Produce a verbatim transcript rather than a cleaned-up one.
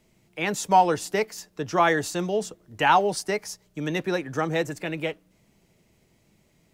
and smaller sticks, the drier cymbals, dowel sticks. You manipulate your drum heads, it's going to get